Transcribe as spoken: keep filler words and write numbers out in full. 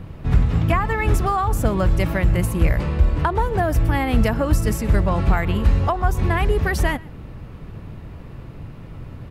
Gatherings will also look different this year. Among those planning to host a Super Bowl party, almost ninety percent